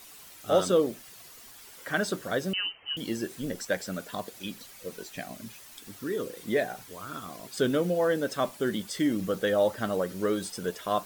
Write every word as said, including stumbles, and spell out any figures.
Um, also, kind of surprising, is it Phoenix deck's in the top eight of this challenge. Really? Yeah. Wow. So no more in the top thirty-two, but they all kind of like rose to the top